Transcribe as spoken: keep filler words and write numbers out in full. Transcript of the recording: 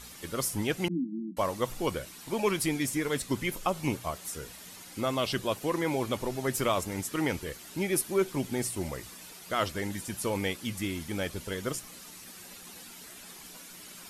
нет минимального порога входа. Вы можете инвестировать, купив одну акцию. На нашей платформе можно пробовать разные инструменты, не рискуя крупной суммой. Каждая инвестиционная идея United Traders